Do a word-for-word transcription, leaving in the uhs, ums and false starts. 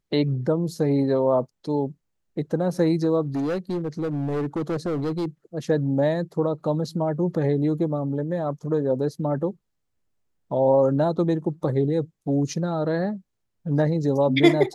एकदम सही जवाब तो, इतना सही जवाब दिया कि मतलब मेरे को तो ऐसा हो गया कि शायद मैं थोड़ा कम स्मार्ट हूँ पहेलियों के मामले में, आप थोड़े ज्यादा स्मार्ट हो। और ना तो मेरे को पहेलियाँ पूछना आ रहा है, ना ही जवाब देना